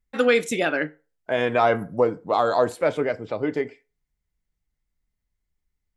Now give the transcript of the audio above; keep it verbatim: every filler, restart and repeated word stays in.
the wave together. And I'm with our, our special guest, Michelle Hutig.